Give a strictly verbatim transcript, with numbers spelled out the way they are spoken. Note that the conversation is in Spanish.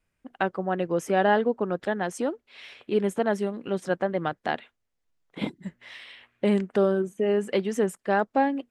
a como a negociar algo con otra nación y en esta nación los tratan de matar. Entonces ellos escapan